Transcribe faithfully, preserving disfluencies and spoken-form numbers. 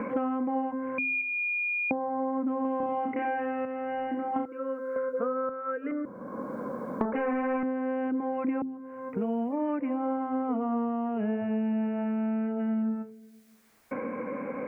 Gloria